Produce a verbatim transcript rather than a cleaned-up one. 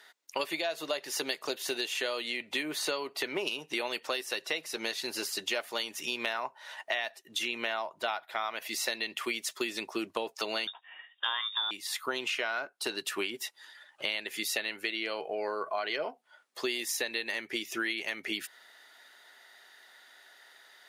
Well, if you guys would like to submit clips to this show, you do so to me. The only place I take submissions is to Jeff Lane's email at gmail dot com. If you send in tweets, please include both the link and the screenshot to the tweet. And if you send in video or audio, please send in M P three, M P four.